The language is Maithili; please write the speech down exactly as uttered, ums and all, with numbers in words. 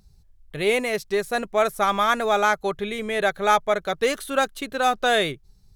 ट्रेन स्टेशन पर सामानवला कोठलीमे रखला पर कतेक सुरक्षित रहतै?